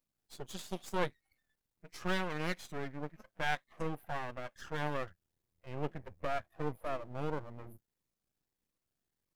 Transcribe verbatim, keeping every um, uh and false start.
So it just looks like the trailer next to it. If you look at the back profile of that trailer, and you look at the back profile of the motorhome,